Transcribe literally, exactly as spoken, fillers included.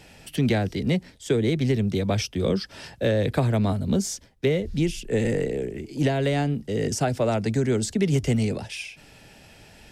üstün geldiğini söyleyebilirim diye başlıyor e, kahramanımız ve bir e, ilerleyen e, sayfalarda görüyoruz ki bir yeteneği var.